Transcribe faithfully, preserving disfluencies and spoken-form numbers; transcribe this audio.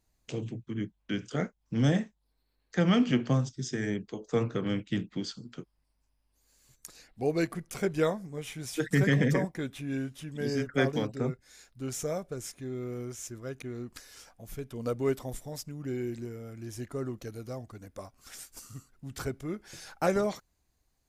pas beaucoup de, de trac, mais quand même, je pense que c'est important quand même qu'il pousse un peu. Bon, bah écoute, très bien. Moi, je suis très content que tu, tu Je suis m'aies très parlé content. de, de ça parce que c'est vrai que, en fait, on a beau être en France, nous, les, les, les écoles au Canada, on connaît pas, ou très peu. Alors